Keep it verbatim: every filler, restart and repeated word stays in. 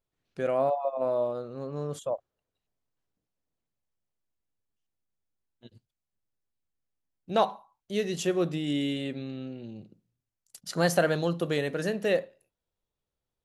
Però non, non lo so. No, io dicevo di... mh, secondo me starebbe molto bene. Presente